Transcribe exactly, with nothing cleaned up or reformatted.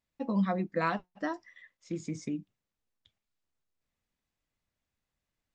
con Javi Plata. Sí, sí, sí.